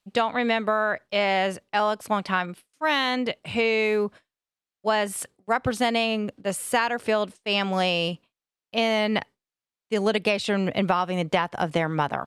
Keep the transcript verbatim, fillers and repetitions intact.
don't remember is Alec's longtime friend who was representing the Satterfield family in the litigation involving the death of their mother.